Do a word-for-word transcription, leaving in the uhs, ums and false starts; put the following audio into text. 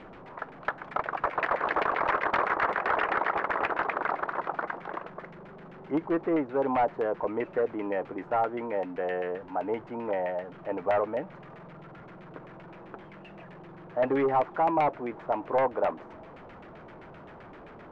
Equity is very much uh, committed in uh, preserving and uh, managing uh, environment. And we have come up with some programs